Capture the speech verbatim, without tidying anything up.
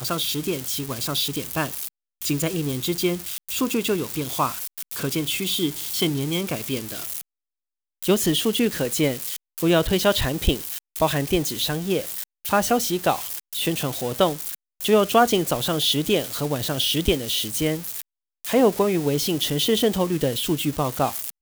早上十点及晚上十点半，仅在一年之间，数据就有变化，可见趋势是年年改变的。由此数据可见，若要推销产品，包含电子商业、发消息稿、宣传活动，就要抓紧早上十点和晚上十点的时间。还有关于微信城市渗透率的数据报告，